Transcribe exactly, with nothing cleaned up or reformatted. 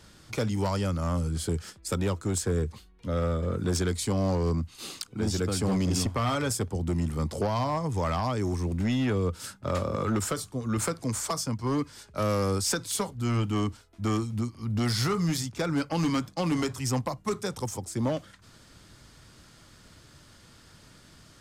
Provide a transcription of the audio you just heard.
Caliwarrienne, hein, c'est-à-dire que c'est euh, les élections, euh, les élections municipales, c'est pour deux mille vingt-trois, voilà. Et aujourd'hui, euh, euh, le fait qu'on, le fait qu'on fasse un peu euh, cette sorte de de de de, de jeu musical, mais en ne en ne maîtrisant pas peut-être forcément